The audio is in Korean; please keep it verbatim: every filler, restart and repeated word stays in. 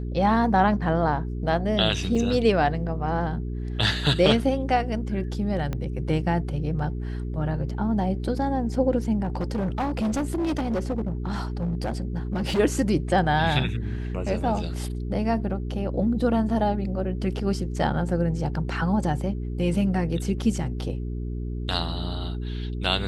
야, 나랑 달라. 아, 나는 진짜? 비밀이 많은가 봐. 내 생각은 들키면 안 돼. 그 내가 되게 막 뭐라 그러지? 아, 나의 쪼잔한 속으로 생각, 겉으로는 어, 괜찮습니다. 했는데 속으로 아, 너무 짜증나. 막 이럴 수도 있잖아. 맞아, 그래서 맞아. 내가 그렇게 옹졸한 사람인 거를 들키고 싶지 않아서 그런지 약간 방어 자세? 내 생각이 들키지 않게. 아, 나는